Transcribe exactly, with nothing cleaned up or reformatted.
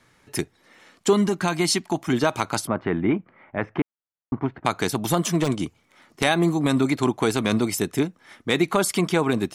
쫀득하게 씹고 풀자 바카스마 젤리, 에스케이 부스트파크에서 무선 충전기, 대한민국 면도기 도르코에서 면도기 세트, 메디컬 스킨케어 브랜드